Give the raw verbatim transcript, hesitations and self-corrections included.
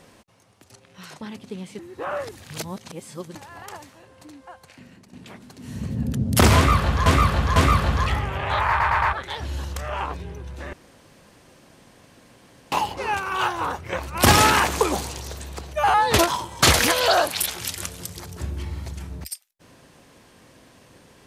Para que tenha sido notas sobre...